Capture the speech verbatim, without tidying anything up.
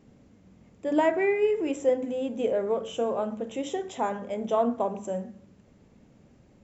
the library recently did a roadshow on Patricia Chan and John Thomson